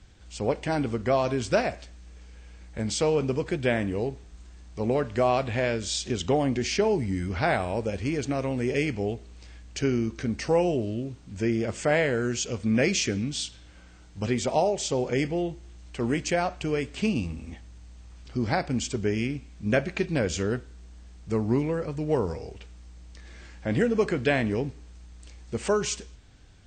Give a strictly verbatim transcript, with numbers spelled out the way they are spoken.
So what kind of a God is that? And so in the book of Daniel, the Lord God has is going to show you how that He is not only able to control the affairs of nations, but He's also able to reach out to a king who happens to be Nebuchadnezzar, the ruler of the world. And here in the book of Daniel, the first